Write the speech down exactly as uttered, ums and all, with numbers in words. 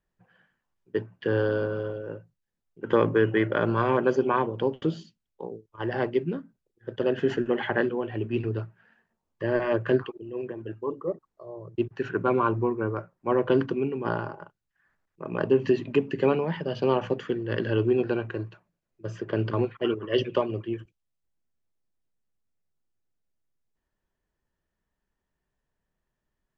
بت بت- بيبقى معاها نازل معاها بطاطس وعليها جبنة، بيحط لها الفلفل اللي هو الحراق اللي هو الهالبينو ده. ده أكلته منهم جنب البرجر. اه دي بتفرق بقى مع البرجر بقى. مرة أكلت منه ما ما ما قدرتش، جبت كمان واحد عشان أعرف أطفي ال- الهالبينو اللي أنا أكلته. بس كان طعمه حلو، العيش بتاعهم نضيف.